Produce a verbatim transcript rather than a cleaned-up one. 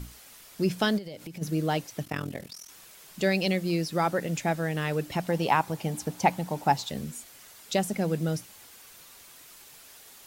We funded it because we liked the founders. During interviews, Robert and Trevor and I would pepper the applicants with technical questions. Jessica would most